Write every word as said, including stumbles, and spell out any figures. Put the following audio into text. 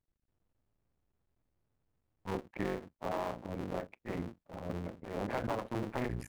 اوكي، آه، اقول لك ايه اقول لك ايه انا قاعد على طول فايت